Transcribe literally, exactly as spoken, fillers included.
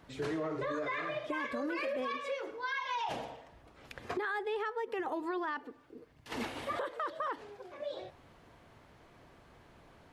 Sure you want to no, do that? Yeah, don't make it big. Why? Nah, they have like an overlap.